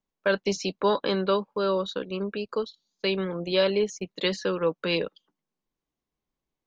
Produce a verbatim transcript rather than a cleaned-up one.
Participó en dos Juegos Olímpicos, seis mundiales y tres europeos.